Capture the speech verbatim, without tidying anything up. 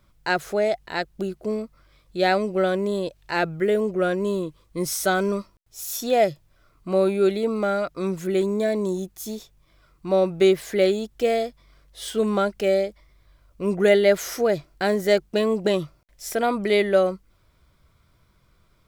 Afue, akpiku, yangloni, ablengloni, nsanu, sie, moyolima, mvlenyani iti, mobefleike, sumake, ngwlelefue, anzekpengben, sranblelo.